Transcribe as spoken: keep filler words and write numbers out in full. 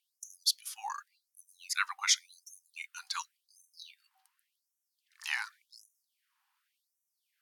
was before. It's never questioning you until, yeah.